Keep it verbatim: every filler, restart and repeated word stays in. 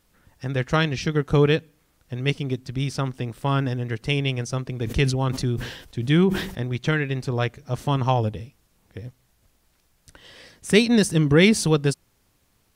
and they're trying to sugarcoat it and making it to be something fun and entertaining and something that kids want to, to do, and we turn it into like a fun holiday. Okay. Satanists embrace what this